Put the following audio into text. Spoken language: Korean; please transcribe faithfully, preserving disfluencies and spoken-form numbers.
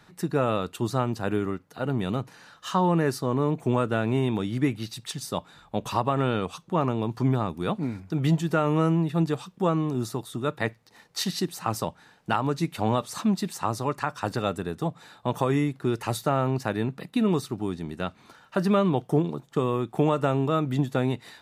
가 조사한 자료를 따르면은 하원에서는 공화당이 뭐 이백이십칠 석 어, 과반을 확보하는 건 분명하고요. 음. 또 민주당은 현재 확보한 의석수가 백칠십사 석, 나머지 경합 삼십사 석을 다 가져가더라도 어, 거의 그 다수당 자리는 뺏기는 것으로 보여집니다. 하지만 뭐 공, 저, 공화당과 민주당이